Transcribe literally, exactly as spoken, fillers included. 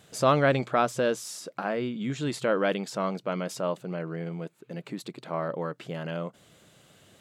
Songwriting process, I usually start writing songs by myself in my room with an acoustic guitar or a piano.